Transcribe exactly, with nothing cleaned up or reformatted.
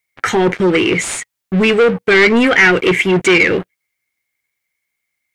Call police. We will burn you out if you do.